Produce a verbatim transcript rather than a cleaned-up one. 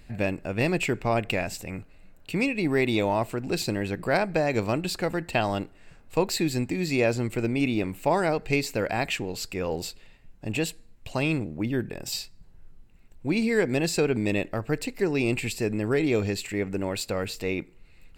advent of amateur podcasting, community radio offered listeners a grab bag of undiscovered talent, folks whose enthusiasm for the medium far outpaced their actual skills, and just plain weirdness. We here at Minnesota Minute are particularly interested in the radio history of the North Star State,